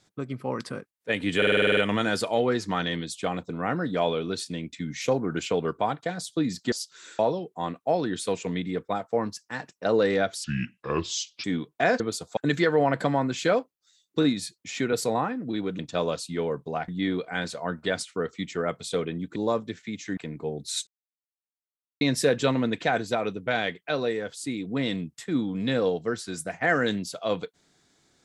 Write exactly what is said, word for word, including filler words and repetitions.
looking forward to it. Thank you, gentlemen. As always, my name is Jonathan Reimer. Y'all are listening to Shoulder to Shoulder Podcast. Please give us a follow on all your social media platforms at L A F C S two S. Give us a follow. And if you ever want to come on the show, please shoot us a line. We would tell us your black you as our guest for a future episode, and you could love to feature in gold. Being said, gentlemen, the cat is out of the bag. L A F C win two nil versus the Herons of